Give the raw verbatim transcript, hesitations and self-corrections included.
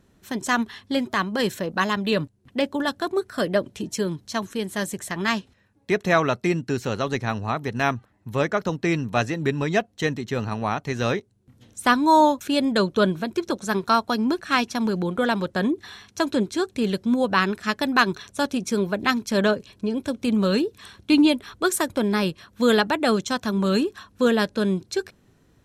phần trăm lên tám mươi bảy phẩy ba mươi lăm điểm. Đây cũng là cấp mức khởi động thị trường trong phiên giao dịch sáng nay. Tiếp theo là tin từ Sở Giao dịch Hàng hóa Việt Nam với các thông tin và diễn biến mới nhất trên thị trường hàng hóa thế giới. Giá ngô phiên đầu tuần vẫn tiếp tục giằng co quanh mức hai trăm mười bốn đô la một tấn. Trong tuần trước thì lực mua bán khá cân bằng do thị trường vẫn đang chờ đợi những thông tin mới. Tuy nhiên, bước sang tuần này vừa là bắt đầu cho tháng mới, vừa là tuần trước